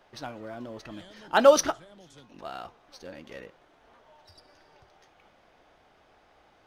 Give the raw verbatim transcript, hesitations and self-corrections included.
It's not gonna work. I know it's coming. I know it's coming. Wow. Still didn't get it.